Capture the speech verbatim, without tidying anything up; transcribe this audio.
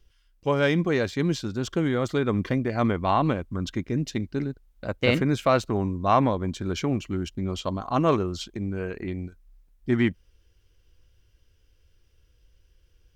Prøv at høre, inde på jeres hjemmeside, der skriver vi også lidt omkring det her med varme, at man skal gentænke det lidt. At ja. Der findes faktisk nogle varme- og ventilationsløsninger, som er anderledes end, uh, end det, vi